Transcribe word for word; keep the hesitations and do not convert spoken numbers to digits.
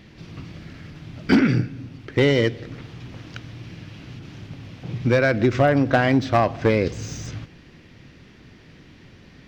Faith, there are different kinds of faith.